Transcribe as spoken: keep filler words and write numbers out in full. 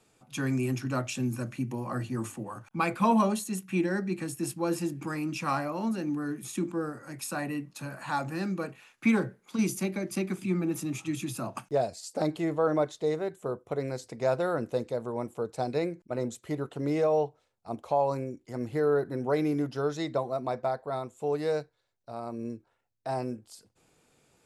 during the introductions that people are here for. My co-host is Peter because this was his brainchild and we're super excited to have him. But Peter, please take a, take a few minutes and introduce yourself. Yes, thank you very much, David, for putting this together, and thank everyone for attending. My name's Peter Camille. I'm calling him here in rainy New Jersey. Don't let my background fool you. Um, and